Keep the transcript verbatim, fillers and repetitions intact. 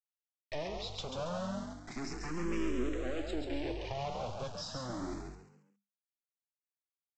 And ta-da! His enemy would also be a part of that song.